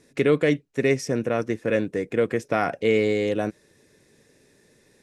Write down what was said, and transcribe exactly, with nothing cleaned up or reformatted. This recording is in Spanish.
Creo que hay tres entradas diferentes. Creo que está eh, la